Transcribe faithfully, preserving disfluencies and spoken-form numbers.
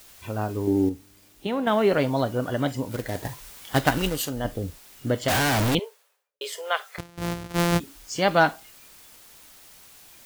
Lalu Imam Nawawi rahimahullah dalam Al-Majmu' berkata, at-ta'minu sunnatun, baca amin disunahkan. Siapa?